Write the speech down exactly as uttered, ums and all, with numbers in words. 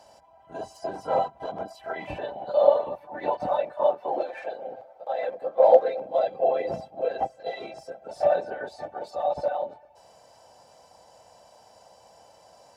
This is a demonstration of real-time convolution. I am convolving my voice with a synthesizer supersaw sound.